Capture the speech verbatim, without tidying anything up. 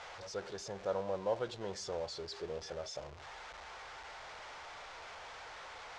Elas acrescentaram uma nova dimensão à sua experiência na sauna.